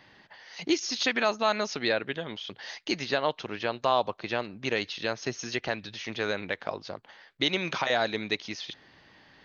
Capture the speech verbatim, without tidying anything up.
İsviçre biraz daha nasıl bir yer biliyor musun? Gideceksin, oturacaksın, dağa bakacaksın, bira içeceksin, sessizce kendi düşüncelerinde kalacaksın. Benim hayalimdeki İsviçre.